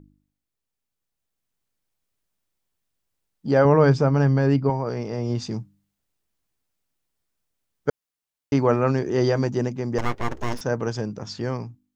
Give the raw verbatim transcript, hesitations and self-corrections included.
Y hago los exámenes médicos en, en ISIM. Igual la uni- ella me tiene que enviar la carta esa de presentación.